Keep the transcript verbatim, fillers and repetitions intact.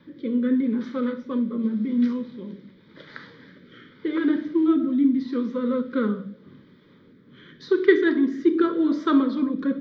Kingali na sala samba mabinyoso. Eyo na singa bolimbi sozalaka. Soki eza nisika o sama zoloka